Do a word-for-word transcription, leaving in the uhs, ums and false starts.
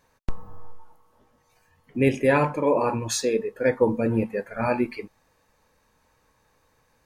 Nel teatro hanno sede tre compagnie teatrali che